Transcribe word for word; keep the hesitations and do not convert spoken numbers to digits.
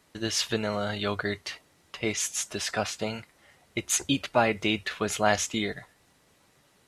This vanilla yogurt tastes disgusting. Its eat-by date was last year.